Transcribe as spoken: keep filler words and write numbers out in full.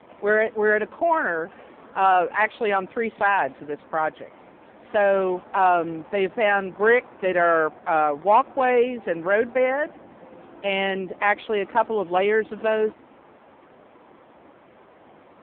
We're at, we're at a corner, uh, actually on three sides of this project. So um, they found brick that are uh, walkways and roadbed, and actually a couple of layers of those.